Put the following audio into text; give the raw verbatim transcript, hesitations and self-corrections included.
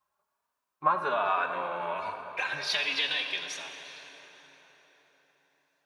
まずはあの断捨離じゃないけどさ、